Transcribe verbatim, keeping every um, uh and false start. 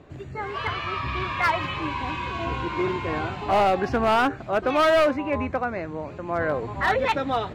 Oh, gusto mo? Oh, tomorrow. Sige, dito kami. Tomorrow. Gusto mo?